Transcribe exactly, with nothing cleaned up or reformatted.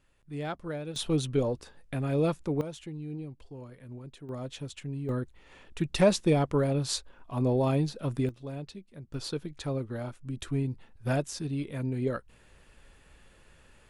The apparatus was built, and I left the Western Union ploy and went to Rochester, New York, to test the apparatus on the lines of the Atlantic and Pacific Telegraph between that city and New York.